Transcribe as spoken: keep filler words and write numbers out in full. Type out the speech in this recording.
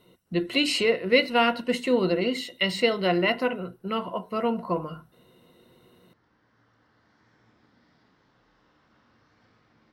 De plysje wit wa't de bestjoerder is en sil dêr letter noch op weromkomme.